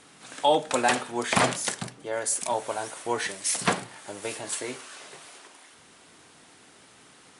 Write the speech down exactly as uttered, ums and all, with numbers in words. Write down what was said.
all blank versions. Here's all blank versions, and we can see